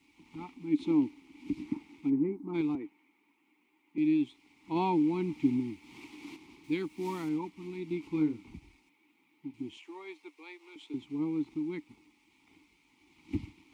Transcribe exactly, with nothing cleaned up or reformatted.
Not myself. I hate my life. It is all one to me. Therefore I openly declare, it destroys the blameless as well as the wicked.